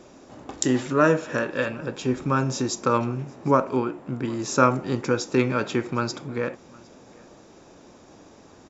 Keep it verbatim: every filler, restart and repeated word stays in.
if life had an achievement system what would be some interesting achievements to get